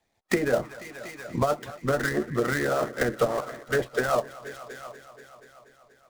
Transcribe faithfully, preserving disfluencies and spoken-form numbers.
Tira, bat berri berria eta bestea.